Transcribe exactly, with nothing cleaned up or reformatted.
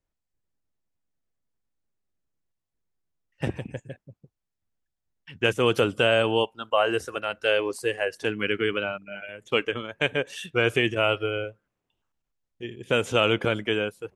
जैसे वो चलता है, वो अपने बाल जैसे बनाता है, उससे हेयर स्टाइल मेरे को ही बनाना है छोटे में। वैसे ही झाड़ रहा है, शाहरुख खान के जैसे।